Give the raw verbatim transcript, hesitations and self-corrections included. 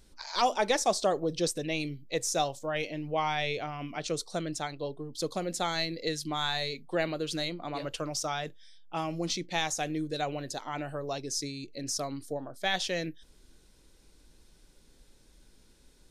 I'll, I guess I'll start with just the name itself, right? And why um, I chose Clementine Gold Group. So Clementine is my grandmother's name on my yep. maternal side. Um, when she passed, I knew that I wanted to honor her legacy in some form or fashion.